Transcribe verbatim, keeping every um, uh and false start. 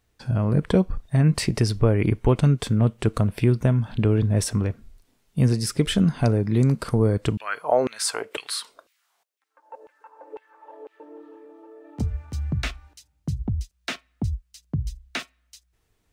uh, laptop, and it is very important not to confuse them during assembly. In the description I leave link where to buy all necessary tools.